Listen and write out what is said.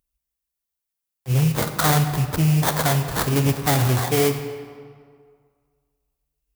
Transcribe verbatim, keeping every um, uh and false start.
Link on P C, trying to find his head.